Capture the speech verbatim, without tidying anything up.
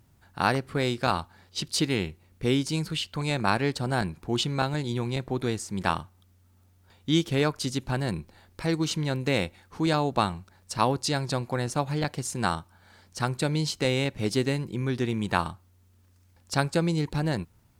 알에프에이가 십칠일 베이징 소식통의 말을 전한 보신망을 인용해 보도했습니다. 이 개혁 지지파는 팔, 구십 년대 후야오방, 자오찌양 정권에서 활약했으나 장쩌민 시대에 배제된 인물들입니다. 장쩌민 일파는